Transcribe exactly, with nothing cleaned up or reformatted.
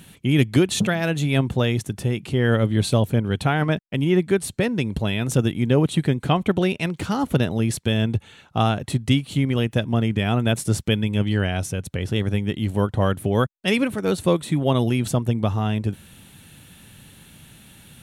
You need a good strategy in place to take care of yourself in retirement, and you need a good spending plan so that you know what you can comfortably and confidently spend uh, to decumulate that money down, and that's the spending of your assets, basically everything that you've worked hard for. And even for those folks who want to leave something behind to